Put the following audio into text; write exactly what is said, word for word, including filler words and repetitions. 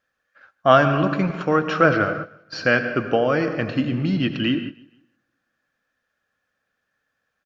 "I'm looking for a treasure," said the boy, and he immediately